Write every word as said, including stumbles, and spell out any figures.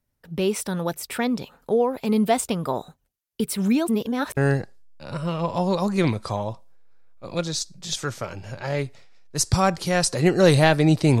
based on what's trending or an investing goal. It's real math. Uh, I'll, I'll give him a call. Well, just just for fun. I this podcast, I didn't really have anything